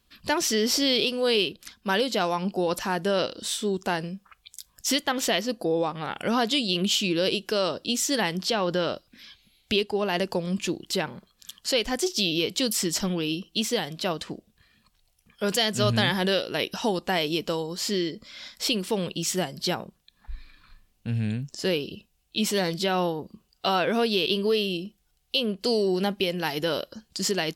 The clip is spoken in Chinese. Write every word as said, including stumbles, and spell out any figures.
当时是因为马六甲王国他的苏丹其实当时还是国王啊，然后他就迎娶了一个伊斯兰教的别国来的公主，这样，所以他自己也就此成为伊斯兰教徒。然后在那之后、嗯、当然他的 like, 后代也都是信奉伊斯兰教。嗯哼，所以伊斯兰教呃，然后也因为印度那边来的就是来